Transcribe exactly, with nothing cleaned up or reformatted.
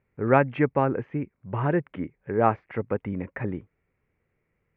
ꯔꯥꯖ꯭ꯌꯄꯥꯜ ꯑꯁꯤ ꯚꯥꯔꯠꯀꯤ ꯔꯥꯁꯇ꯭ꯔꯄꯇꯤꯅ ꯈꯜꯂꯤ꯫